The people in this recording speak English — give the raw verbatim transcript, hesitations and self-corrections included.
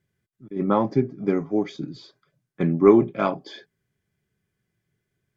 They mounted their horses and rode out.